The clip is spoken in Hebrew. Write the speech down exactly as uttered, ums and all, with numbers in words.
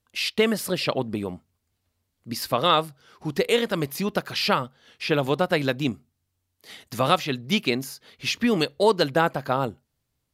שתים עשרה שעות ביום. בספריו הוא תיאר את המציאות הקשה של עבודת הילדים. דבריו של דיקנס השפיעו מאוד על דעת הקהל.